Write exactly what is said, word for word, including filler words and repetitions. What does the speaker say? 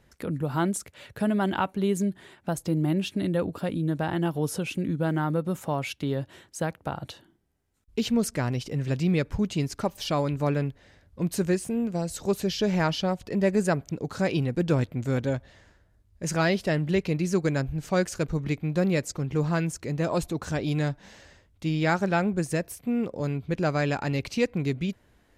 und Luhansk könne man ablesen, was den Menschen in der Ukraine bei einer russischen Übernahme bevorstehe, sagt Barth. Ich muss gar nicht in Wladimir Putins Kopf schauen wollen, um zu wissen, was russische Herrschaft in der gesamten Ukraine bedeuten würde. Es reicht ein Blick in die sogenannten Volksrepubliken Donezk und Luhansk in der Ostukraine. Die jahrelang besetzten und mittlerweile annektierten Gebiete